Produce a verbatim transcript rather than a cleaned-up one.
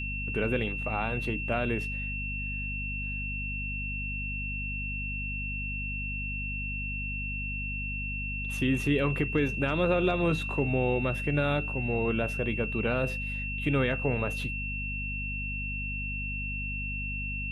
aventuras de la infancia y tales. Sí, sí, aunque pues nada más hablamos como más que nada como las caricaturas que uno veía como más chico.